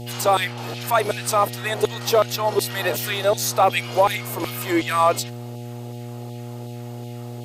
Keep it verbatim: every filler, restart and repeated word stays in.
time. Five minutes after the interval, Church almost made it three nil, stabbing wide from a few yards.